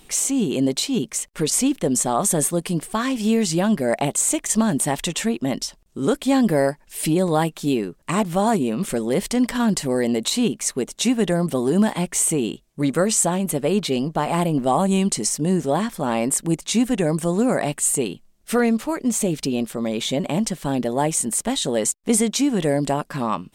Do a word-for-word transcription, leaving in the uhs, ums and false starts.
C in the cheeks perceived themselves as looking five years younger at six months after treatment. Look younger, feel like you. Add volume for lift and contour in the cheeks with Juvederm Voluma X C. Reverse signs of aging by adding volume to smooth laugh lines with Juvederm Volure X C. For important safety information and to find a licensed specialist, visit Juvederm dot com.